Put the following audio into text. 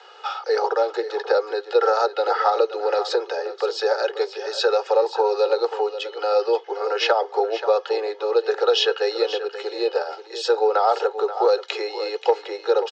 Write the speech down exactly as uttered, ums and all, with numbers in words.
ay horaan ka jirta amni darro haddana xaaladdu wanaagsan tahay balse argagixisada falalkooda laga foojignaado wuxuuna shacabka ugu baaqay inay dowladda kala shaqeeyaan nabadgelyada isagoona carabka ku adkeeyay qofkii garab